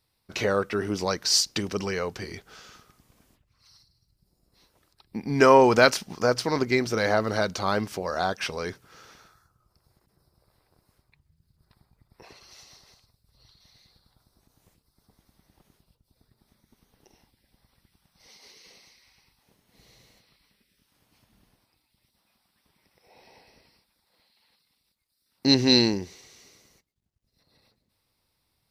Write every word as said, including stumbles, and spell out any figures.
character who's like stupidly O P. No, that's that's one of the games that I haven't had time for actually. Hmm.